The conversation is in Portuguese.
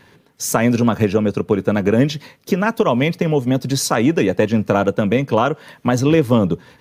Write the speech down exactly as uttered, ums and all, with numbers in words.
saindo de uma região metropolitana grande, que naturalmente tem movimento de saída e até de entrada também, claro, mas levando